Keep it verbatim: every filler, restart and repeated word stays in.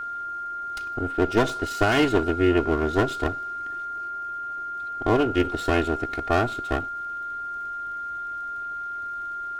If we adjust the size of the variable resistor, or indeed the size of the capacitor,